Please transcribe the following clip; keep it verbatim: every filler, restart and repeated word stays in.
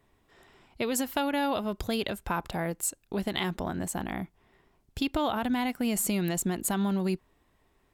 It was a photo of a plate of Pop-Tarts with an apple in the center. People automatically assume this meant someone will be